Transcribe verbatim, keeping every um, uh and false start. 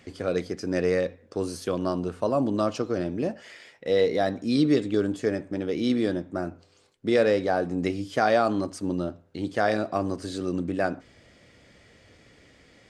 Peki hareketi nereye pozisyonlandığı falan bunlar çok önemli. Ee, yani iyi bir görüntü yönetmeni ve iyi bir yönetmen bir araya geldiğinde hikaye anlatımını, hikaye anlatıcılığını bilen